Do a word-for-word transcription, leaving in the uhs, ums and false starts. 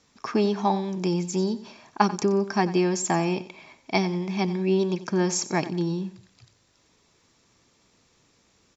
Kwee Hong Daisy, Abdul Kadir Syed and Henry Nicholas Ridley.